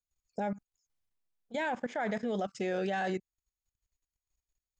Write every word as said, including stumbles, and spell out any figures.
Um, yeah, for sure. I definitely would love to. Yeah, you